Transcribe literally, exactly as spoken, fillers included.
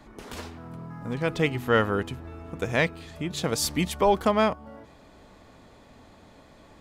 And they're gonna take you forever. What the heck? You just have a speech bubble come out?